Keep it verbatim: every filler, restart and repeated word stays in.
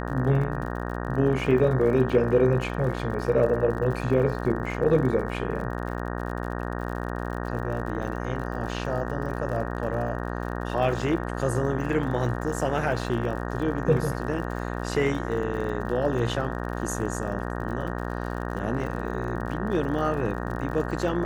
bunun, bu şeyden böyle cendereden çıkmak için mesela adamlar bunu ticarete dökmüş. O da güzel bir şey yani. Tabii abi, yani en aşağıda ne kadar para harcayıp kazanabilirim mantığı sana her şeyi yaptırıyor. Bir de üstüne şey e, doğal yaşam kisvesi altında. Yani e, bilmiyorum abi. Bir bakacağım